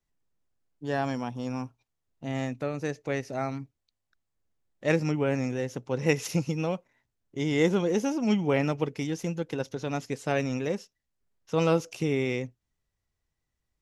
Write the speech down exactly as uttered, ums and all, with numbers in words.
Ya me imagino. Entonces, pues, am, eres muy bueno en inglés, se puede decir, ¿no? Y eso, eso es muy bueno porque yo siento que las personas que saben inglés son los que